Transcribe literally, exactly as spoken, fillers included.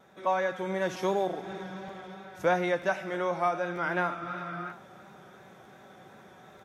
الوقاية من الشرور فهي تحمل هذا المعنى.